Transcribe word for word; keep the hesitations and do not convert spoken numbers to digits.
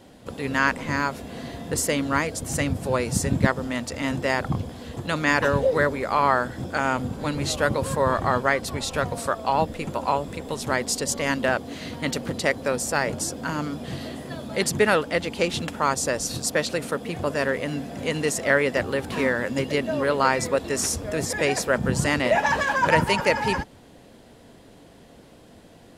do not have the same rights, the same voice in government, and that no matter where we are, um, when we struggle for our rights, we struggle for all people, all people's rights to stand up and to protect those sites. Um, It's been an education process, especially for people that are in, in this area that lived here, and they didn't realize what this, this space represented. But I think that people